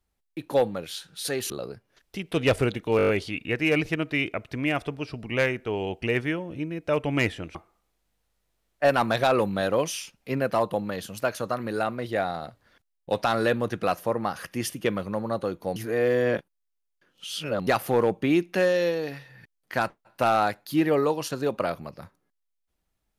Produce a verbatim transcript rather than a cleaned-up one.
e-commerce, σε ίσο δηλαδή. Τι το διαφορετικό έχει? Γιατί η αλήθεια είναι ότι από τη μία αυτό που σου πουλάει το Klaviyo είναι τα automations. Ένα μεγάλο μέρος είναι τα automations. Εντάξει, όταν μιλάμε για... Όταν λέμε ότι η πλατφόρμα χτίστηκε με γνώμονα το e-commerce, ε... διαφοροποιείται κατά κύριο λόγο σε δύο πράγματα.